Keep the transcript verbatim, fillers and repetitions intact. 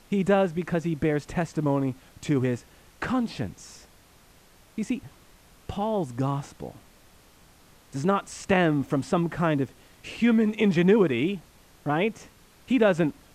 He does because he bears testimony to his conscience. You see, Paul's gospel does not stem from some kind of human ingenuity, right? He doesn't